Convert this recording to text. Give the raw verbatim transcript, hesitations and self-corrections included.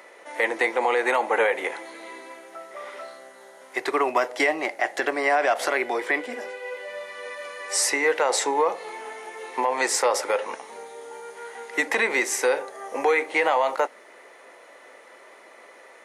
එන දෙකට මොලේ දෙන උඹට වැඩිය. එතකොට උඹත් කියන්නේ ඇත්තටම එයාගේ අප්සරාගේ බොයිෆ්‍රෙන්ඩ් කියලා? සියයට අසූවක් මම විශ්වාස කරනවා. ඉතිරි විස්ස උඹ ඔය කියන අවංක